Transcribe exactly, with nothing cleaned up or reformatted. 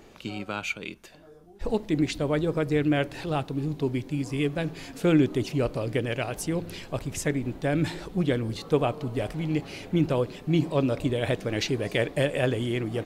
kihívásait? Optimista vagyok azért, mert látom, hogy az utóbbi tíz évben fölnőtt egy fiatal generáció, akik szerintem ugyanúgy tovább tudják vinni, mint ahogy mi annak ide a hetvenes évek elején ugye